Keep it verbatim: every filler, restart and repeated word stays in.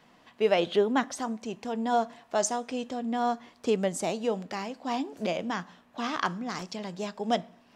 Vì vậy rửa mặt xong thì toner, và sau khi toner thì mình sẽ dùng cái khoáng để mà khóa ẩm lại cho làn da của mình.